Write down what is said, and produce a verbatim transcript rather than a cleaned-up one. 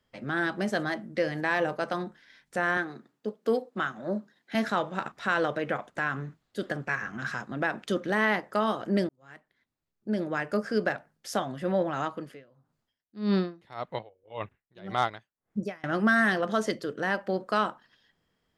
ใหญ่มากไม่สามารถเดินได้เราก็ต้องจ้างตุ๊กๆเหมาให้เขาพาพาเราไปดรอปตามจุดต่างๆอะค่ะเหมือนแบบจุดแรกก็หนึ่งวัดหนึ่งวัดก็คือแบบสองชั่วโมงแล้วอะคุณฟิลอืม ครับโอ้โหใหญ่มากนะใหญ่มากๆ แล้วพอเสร็จจุดแรกปุ๊บก็